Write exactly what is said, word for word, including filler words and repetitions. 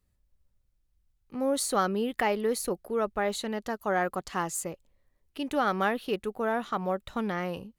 মোৰ স্বামীৰ কাইলৈ চকুৰ অপাৰেশ্যন এটা কৰাৰ কথা আছে কিন্তু আমাৰ সেইটো কৰাৰ সামৰ্থ্য নাই।